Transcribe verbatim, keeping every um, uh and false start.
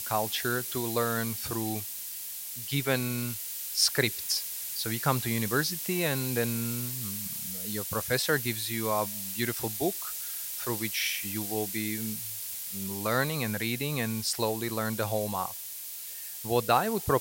culture to learn through given scripts. So you come to university and then your professor gives you a beautiful book through which you will be learning and reading and slowly learn the whole map. What I would propose